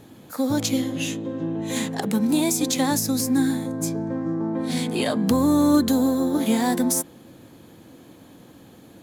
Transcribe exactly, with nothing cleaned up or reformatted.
Хочешь обо мне сейчас узнать? Я буду рядом с тобой.